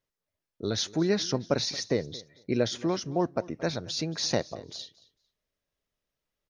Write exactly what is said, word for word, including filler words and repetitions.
Les fulles són persistents i les flors molt petites amb cinc sèpals.